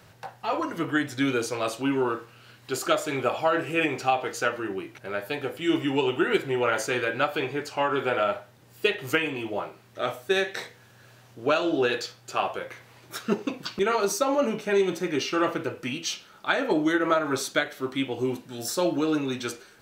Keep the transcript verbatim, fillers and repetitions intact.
I wouldn't have agreed to do this unless we were discussing the hard-hitting topics every week. And I think a few of you will agree with me when I say that nothing hits harder than a thick, veiny one. A thick, well-lit topic. You know, as someone who can't even take his shirt off at the beach, I have a weird amount of respect for people who will so willingly just